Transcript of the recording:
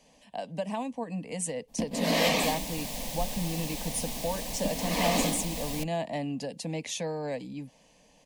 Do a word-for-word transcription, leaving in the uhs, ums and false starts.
Uh, but how important is it to, to know exactly what community could support a ten thousand seat arena and uh, to make sure you've